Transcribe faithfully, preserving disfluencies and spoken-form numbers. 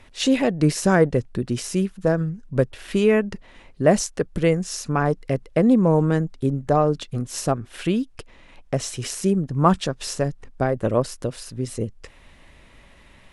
She had decided to deceive them, but feared lest the prince might at any moment indulge in some freak, as he seemed much upset by the Rostovs' visit.